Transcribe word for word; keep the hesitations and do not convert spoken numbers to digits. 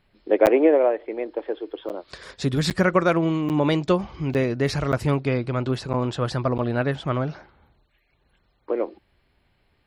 de cariño y de agradecimiento hacia su persona. Si tuvieses que recordar un momento de, de esa relación que, que mantuviste con Sebastián Palomo Linares, Manuel. Bueno,